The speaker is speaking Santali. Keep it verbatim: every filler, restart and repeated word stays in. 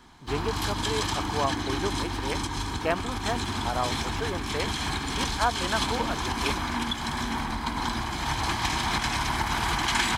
ᱡᱮᱜᱮᱫ ᱠᱟᱯ ᱨᱮ ᱟᱠᱚᱣᱟᱜ ᱯᱳᱭᱞᱳ ᱢᱮᱪ ᱨᱮ ᱠᱮᱢᱨᱩᱱ ᱴᱷᱮᱱ ᱦᱟᱨᱟᱣ ᱦᱚᱪᱚᱭᱮᱱᱛᱮ ᱡᱤᱛ ᱦᱟᱨ ᱞᱮᱱᱟ ᱠᱚ ᱟᱨᱡᱮᱱᱴᱤᱱᱟ ᱾